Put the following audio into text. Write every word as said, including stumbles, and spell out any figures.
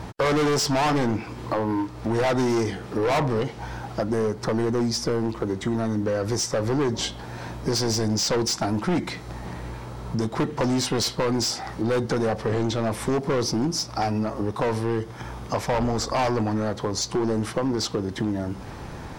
Early this morning, um, we had a robbery at the Toledo Eastern Credit Union in Bella Vista Village. This is in South Stand Creek. The quick police response led to the apprehension of four persons and recovery of almost all the money that was stolen from this credit union.